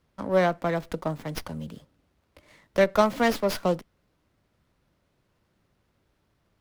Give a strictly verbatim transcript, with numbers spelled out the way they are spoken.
were a part of the conference committee. Their conference was held